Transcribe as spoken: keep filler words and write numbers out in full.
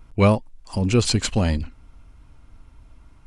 Well, I'll just explain.